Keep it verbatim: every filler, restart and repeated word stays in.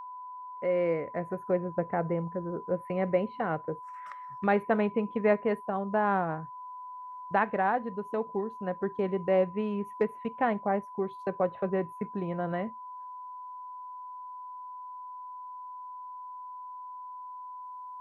é, essas coisas acadêmicas, assim, é bem chatas. Mas também tem que ver a questão da, da grade do seu curso, né? Porque ele deve especificar em quais cursos você pode fazer a disciplina, né?